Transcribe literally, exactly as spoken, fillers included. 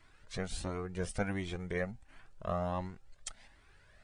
just uh, just a revision there. Um,